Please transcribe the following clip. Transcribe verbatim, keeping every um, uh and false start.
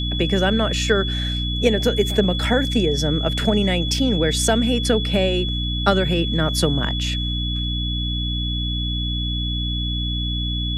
because I'm not sure, you know, it's, it's the McCarthyism of twenty nineteen where some hate's okay, other hate not so much.